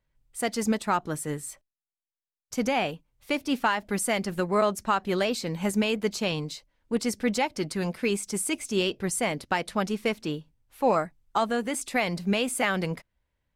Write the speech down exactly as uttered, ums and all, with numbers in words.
such as metropolises. Today, fifty-five percent of the world's population has made the change, which is projected to increase to sixty-eight percent by twenty fifty. four. Although this trend may sound encouraging,